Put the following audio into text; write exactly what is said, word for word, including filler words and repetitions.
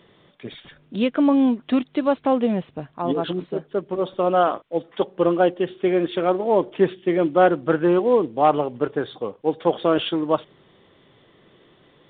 эки миң төрттө башталды эмеспи алгачкысы? Просто ана улуттук бирыңгай тест деген чыгарды го, ол тест деген баары бирдей го, баардыгы бир тест го. Ол токсонунчу жылы башталды.